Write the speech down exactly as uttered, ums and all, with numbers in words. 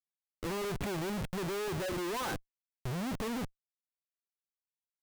in order to reach the goals that we want. Do you think